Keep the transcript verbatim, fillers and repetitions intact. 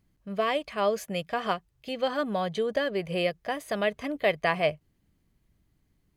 White house ने कहा कि वह मौजूदा विधेयक का समर्थन करता है।